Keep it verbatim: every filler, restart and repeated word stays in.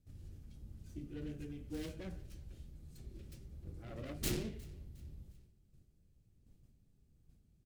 Simplemente mi puerta, abro así,